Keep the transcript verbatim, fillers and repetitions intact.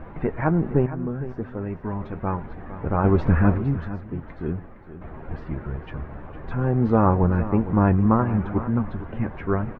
If it hadn't been mercifully brought about that I was to have you to speak to, pursued Rachel, times are when I think my mind would not have kept right.